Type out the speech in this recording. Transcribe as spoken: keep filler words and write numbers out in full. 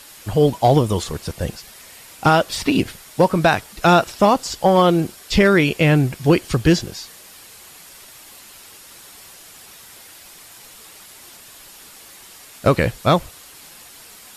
hold all of those sorts of things. Uh, Steve, welcome back. Uh, thoughts on Terry and Voight for Business? Okay, well,